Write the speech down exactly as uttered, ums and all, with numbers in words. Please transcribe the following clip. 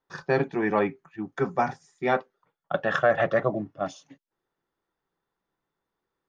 uchder drwy roi rhyw gyfarthiad a dechrau rhedeg o gwmpas.